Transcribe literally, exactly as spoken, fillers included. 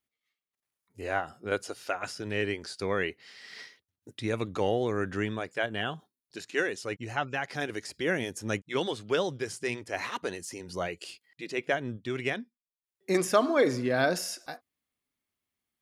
Yeah, that's a fascinating story. Do you have a goal or a dream like that now? Just curious, like, you have that kind of experience and, like, you almost willed this thing to happen, it seems like. Do you take that and do it again? In some ways, yes. I